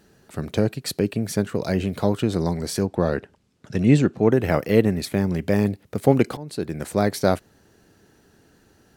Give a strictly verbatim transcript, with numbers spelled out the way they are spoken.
from Turkic-speaking Central Asian cultures along the Silk Road. The news reported how Ed and his family band performed a concert in the Flagstaff